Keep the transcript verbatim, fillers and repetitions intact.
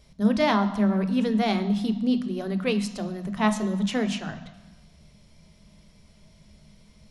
No doubt there were even then heaped neatly on a gravestone in the Casanova churchyard.